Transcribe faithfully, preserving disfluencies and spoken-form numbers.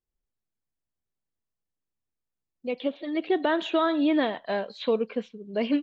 Ya kesinlikle ben şu an yine e, soru kısmındayım.